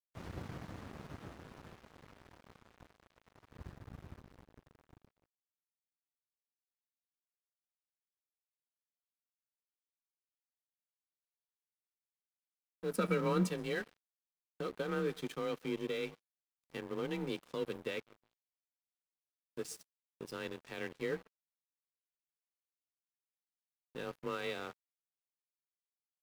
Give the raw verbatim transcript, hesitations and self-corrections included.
What's up everyone, Tim here. So, got another tutorial for you today, and we're learning the cloven dagger. This design and pattern here. Now if my uh,